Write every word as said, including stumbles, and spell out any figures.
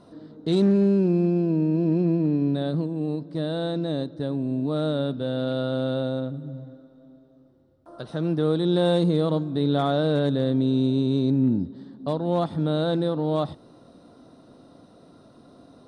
إنه كان توابا. الحمد لله رب العالمين الرحمن الرحيم